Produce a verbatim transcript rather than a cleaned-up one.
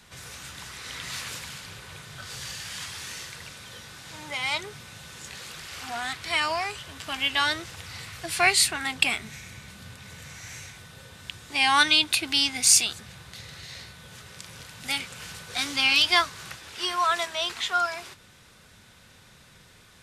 And then want power, you put it on the first one again. They all need to be the same. There, and there you go. You want to make sure